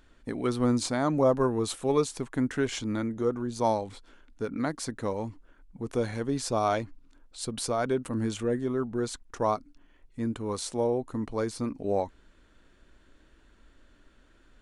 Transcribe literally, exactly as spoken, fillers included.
It was when Sam Weber was fullest of contrition and good resolves that Mexico, with a heavy sigh, subsided from his regular brisk trot into a slow, complacent walk.